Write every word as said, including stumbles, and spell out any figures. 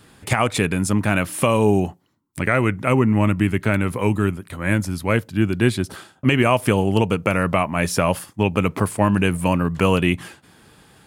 couch it in some kind of faux, like I would, I wouldn't want to be the kind of ogre that commands his wife to do the dishes. Maybe I'll feel a little bit better about myself, a little bit of performative vulnerability.